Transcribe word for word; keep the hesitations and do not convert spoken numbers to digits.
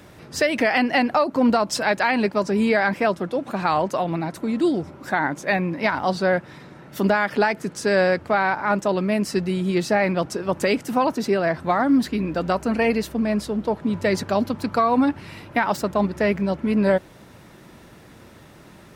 Zeker, en, en ook omdat uiteindelijk wat er hier aan geld wordt opgehaald allemaal naar het goede doel gaat. En ja, als er vandaag lijkt het uh, qua aantallen mensen die hier zijn wat, wat tegen te vallen. Het is heel erg warm. Misschien dat dat een reden is voor mensen om toch niet deze kant op te komen. Ja, als dat dan betekent dat minder